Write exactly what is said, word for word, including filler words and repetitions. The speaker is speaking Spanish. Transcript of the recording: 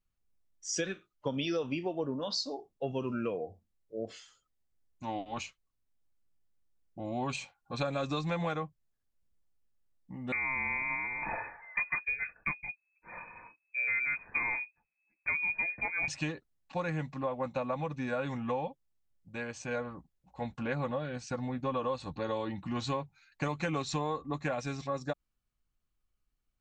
¿Ser comido vivo por un oso o por un lobo? Uf. Ush, ush. O sea, en las dos me muero. De- Es que, por ejemplo, aguantar la mordida de un lobo debe ser complejo, ¿no? Debe ser muy doloroso, pero incluso creo que el oso lo que hace es rasgar.